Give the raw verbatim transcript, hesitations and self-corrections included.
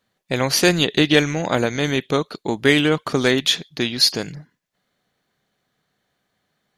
Elle enseigne également à la même époque au Baylor College de Houston.